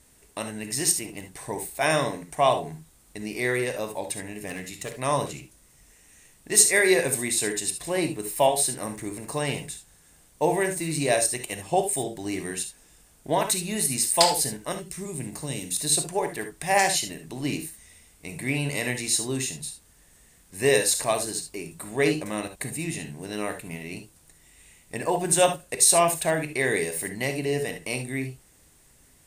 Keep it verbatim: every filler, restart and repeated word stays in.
on an existing and profound problem in the area of alternative energy technology. This area of research is plagued with false and unproven claims. Overenthusiastic and hopeful believers want to use these false and unproven claims to support their passionate belief in green energy solutions. This causes a great amount of confusion within our community and opens up a soft target area for negative and angry